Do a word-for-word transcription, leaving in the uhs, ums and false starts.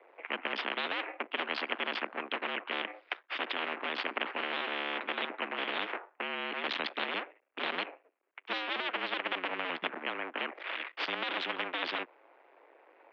me parece grave. Creo que sí que tiene ese punto con el que Sacha Baron siempre juega de, de la incomodidad, y eso está bien. Y a mí, te digo que es algo que tampoco me gusta especialmente. Sí me resulta interesante